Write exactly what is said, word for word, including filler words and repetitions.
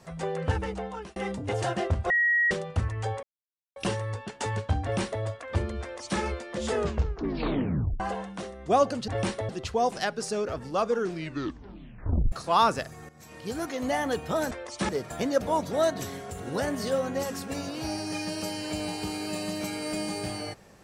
Welcome to the twelfth episode of Love It or Leave It Closet. You're looking down at Punt, and you're both wondering, when's your next meeting?